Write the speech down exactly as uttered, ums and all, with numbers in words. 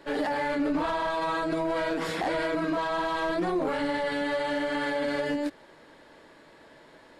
Emmanuel, Emmanuel.